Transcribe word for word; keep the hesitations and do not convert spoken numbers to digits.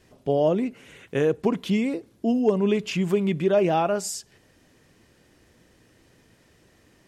Poli, é, porque o ano letivo em Ibiraiaras